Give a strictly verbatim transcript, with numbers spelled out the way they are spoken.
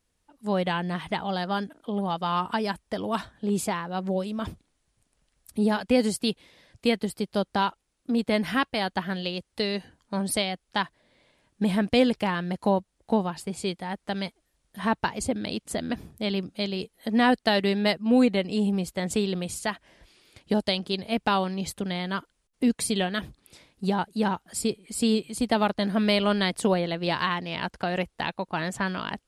voidaan nähdä olevan luovaa ajattelua lisäävä voima. Ja tietysti, tietysti tota, miten häpeä tähän liittyy, on se, että mehän pelkäämme ko- kovasti sitä, että me häpäisemme itsemme. Eli, eli näyttäydyimme muiden ihmisten silmissä jotenkin epäonnistuneena yksilönä. Ja, ja si, si, sitä vartenhan meillä on näitä suojelevia ääniä, jotka yrittää koko ajan sanoa, että